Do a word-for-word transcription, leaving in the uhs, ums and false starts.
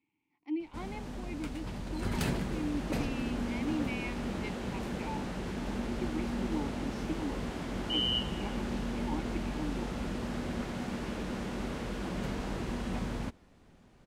And the unemployed were just so happened to be any man who didn't have a job. The rest of the world is similar, as government tries to counter.